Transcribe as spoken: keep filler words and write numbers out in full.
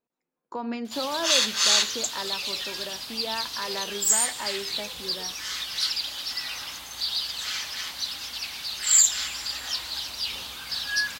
Comenzó a dedicarse a la fotografía al arribar a esta ciudad.